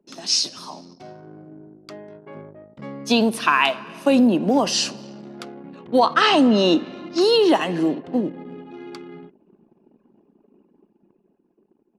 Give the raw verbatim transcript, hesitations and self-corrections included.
的时候，精彩非你莫属，我爱你依然如故。